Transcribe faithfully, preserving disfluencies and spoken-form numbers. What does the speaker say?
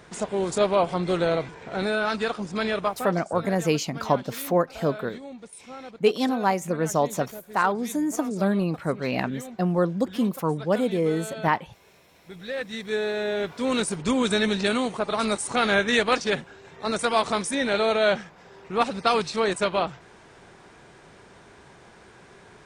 From an organization called the Fort Hill Group. They analyzed the results of thousands of learning programs and were looking for what it is that